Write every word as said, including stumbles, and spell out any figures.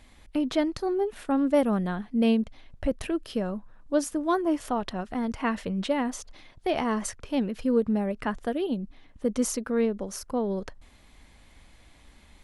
A gentleman from Verona named Petruchio was the one they thought of, and, half in jest, they asked him if he would marry Catherine, the disagreeable scold.